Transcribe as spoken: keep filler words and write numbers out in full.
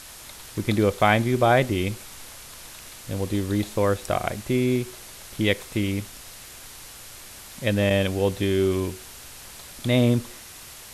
we can do a find view by I D, and we'll do resource.id, txt, and then we'll do name,